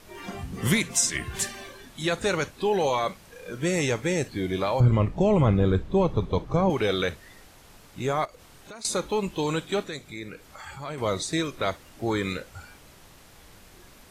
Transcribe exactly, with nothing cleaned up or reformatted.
Vitsit. Ja tervetuloa V ja V-tyylillä ohjelman kolmannelle tuotantokaudelle. Ja tässä tuntuu nyt jotenkin aivan siltä, kuin